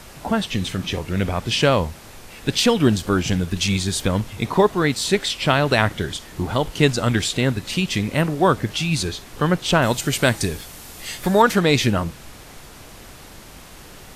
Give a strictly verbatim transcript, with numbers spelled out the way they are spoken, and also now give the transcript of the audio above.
questions from children about the show. The children's version of the Jesus film incorporates six child actors who help kids understand the teaching and work of Jesus from a child's perspective. For more information on